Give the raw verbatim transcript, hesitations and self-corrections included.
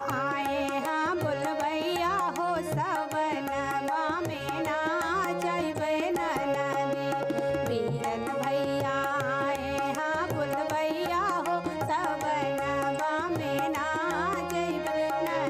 आए हम बोलबैया हो सवनवा में ना जइबै ननदी बीरन भैया आए हम बोलबैया हो सवनवा में ना जइबै ननदी।